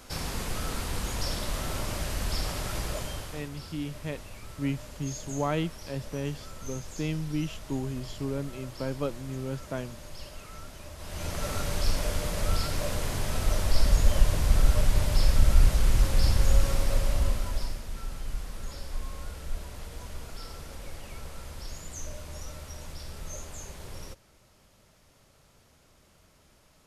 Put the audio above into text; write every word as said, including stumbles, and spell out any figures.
And he had with his wife expressed the same wish to his children in private numerous times.